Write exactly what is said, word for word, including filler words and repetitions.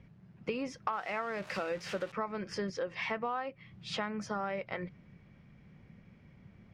These are area codes for the provinces of Hebei, Shanxi, and